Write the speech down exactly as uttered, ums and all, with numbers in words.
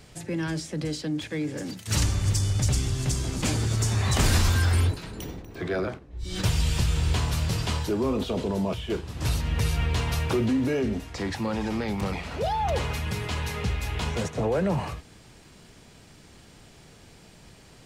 Espionage, sedition, treason. Together? They're running something on my ship. Could be big. Takes money to make money. Woo! Está bueno.